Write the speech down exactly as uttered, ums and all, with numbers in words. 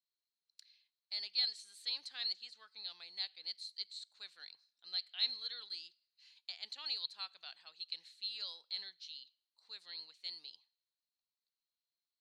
And again, this is the same time that he's working on my neck, and it's it's quivering. I'm like, I'm literally, and Tony will talk about how he can feel energy quivering within me.